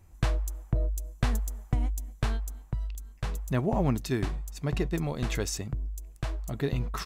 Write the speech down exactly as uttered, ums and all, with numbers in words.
Now what I want to do is make it a bit more interesting. I'm going to